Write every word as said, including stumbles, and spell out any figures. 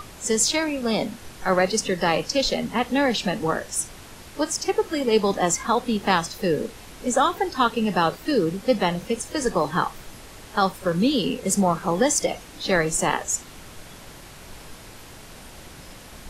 says Sherry Lynn, a registered dietitian at Nourishment Works. What's typically labeled as healthy fast food is often talking about food that benefits physical health. Health for me is more holistic, Sherry says.